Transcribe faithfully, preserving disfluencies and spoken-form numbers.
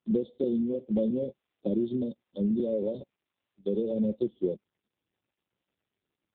beste inork baino karisma handiagoa bereganatu zuen.